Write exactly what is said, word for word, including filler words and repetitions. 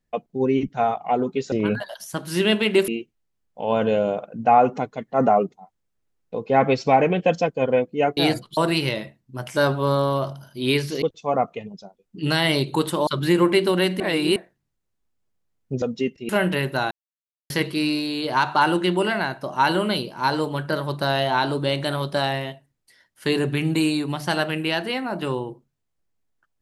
अब पूरी था, आलू की सब्जी मतलब सब्जी में भी डिफ थी, और अ, दाल था, खट्टा दाल था। तो क्या आप इस बारे में चर्चा कर रहे हो कि या क्या ये है कुछ और ही है। मतलब अ, ये कुछ और आप कहना चाह रहे नहीं, कुछ और सब्जी रोटी तो रहती है, ये हो? सब्जी थी। डिफरेंट रहता है। जैसे कि आप आलू के बोले ना, तो आलू नहीं, आलू मटर होता है, आलू बैंगन होता है, फिर भिंडी, मसाला भिंडी आती है ना जो,